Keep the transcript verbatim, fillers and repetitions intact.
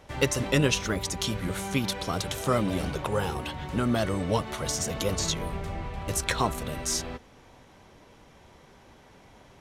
It's an inner strength to keep your feet planted firmly on the ground, no matter what presses against you. It's confidence.